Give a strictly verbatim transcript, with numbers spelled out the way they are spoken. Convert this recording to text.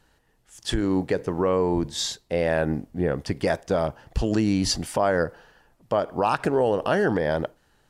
to get the roads and, you know, to get uh, police and fire. But rock and roll and Iron Man,